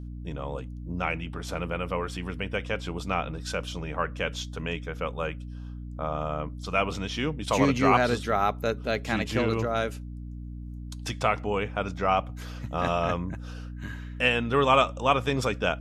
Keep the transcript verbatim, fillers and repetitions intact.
you know, like ninety percent of N F L receivers make that catch. It was not an exceptionally hard catch to make, I felt like. Uh, so that was an issue. We saw Juju a lot of drops. had a drop. That, that kind of killed the drive. TikTok boy had a drop. Um, and there were a lot of a lot of things like that.